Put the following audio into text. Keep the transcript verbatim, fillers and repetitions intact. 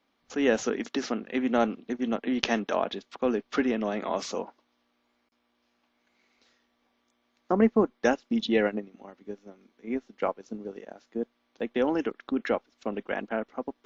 So yeah, so if this one, if you not, if you not, if you can't dodge, it's probably pretty annoying also. Not many people does B G A run anymore because um, I guess the drop isn't really as good. Like the only good drop is from the Grandparrot